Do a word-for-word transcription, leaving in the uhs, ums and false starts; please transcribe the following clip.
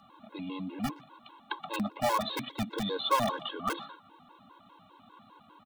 the engine, then apply sixty p S I to it,